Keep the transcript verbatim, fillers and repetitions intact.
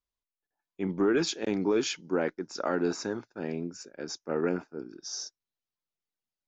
In British English, brackets are the same thing as parentheses.